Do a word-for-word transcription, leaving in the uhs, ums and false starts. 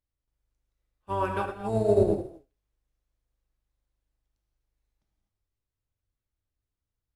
ฮอนกฮูก